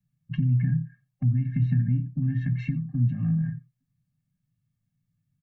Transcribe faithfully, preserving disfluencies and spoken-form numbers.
química o bé fer servir una secció congelada.